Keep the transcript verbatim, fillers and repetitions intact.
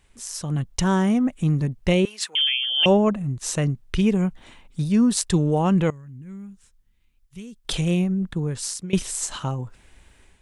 Once on a time, in the days when the Lord and Saint Peter used to wander on earth, they came to a smith's house.